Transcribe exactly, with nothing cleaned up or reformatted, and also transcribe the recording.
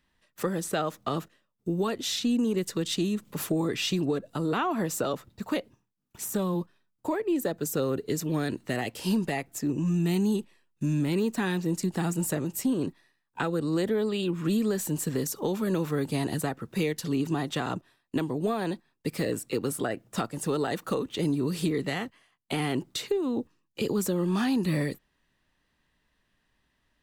for herself of what she needed to achieve before she would allow herself to quit. So Courtney's episode is one that I came back to many, many times in two thousand seventeen. I would literally re-listen to this over and over again as I prepared to leave my job. Number one, because it was like talking to a life coach, and you'll hear that. And two, it was a reminder